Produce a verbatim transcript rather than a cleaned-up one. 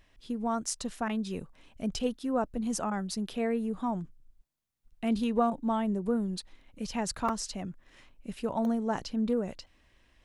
He wants to find you and take you up in his arms and carry you home. And he won't mind the wounds it has cost him, if you'll only let him do it.